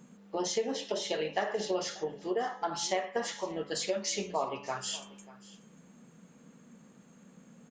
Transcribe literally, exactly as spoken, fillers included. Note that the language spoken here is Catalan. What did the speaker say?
La seva especialitat és l'escultura amb certes connotacions simbòliques.